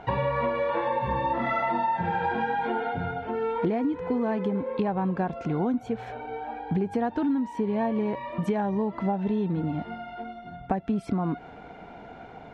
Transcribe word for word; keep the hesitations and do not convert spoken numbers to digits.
Леонид Кулагин и Авангард Леонтьев в литературном сериале «Диалог во времени» по письмам